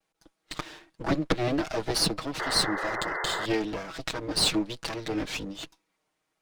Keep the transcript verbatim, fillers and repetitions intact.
Gwynplaine avait ce grand frisson vague qui est la réclamation vitale de l'infini.